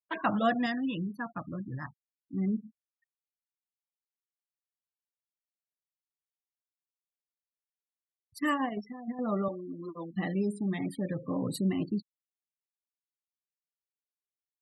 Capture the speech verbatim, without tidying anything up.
ถ้าขับรถนะน้องหญิงที่ชอบขับรถอยู่แล้วงั้นใช่ใช่ถ้าเราลงลงปารีสใช่ไหมเชอร์เดโกใช่ไหมที่